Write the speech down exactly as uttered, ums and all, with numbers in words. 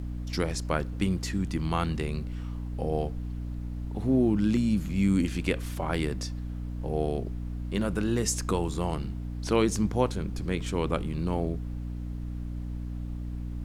stressed by being too demanding, or who will leave you if you get fired, or you know, the list goes on. So it's important to make sure that you know